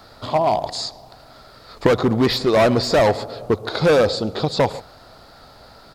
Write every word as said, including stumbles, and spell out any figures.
heart. For I could wish that I myself were cursed and cut off